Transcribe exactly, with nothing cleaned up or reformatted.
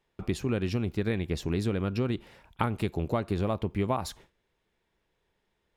sulle regioni tirreniche e sulle isole maggiori, anche con qualche isolato piovasco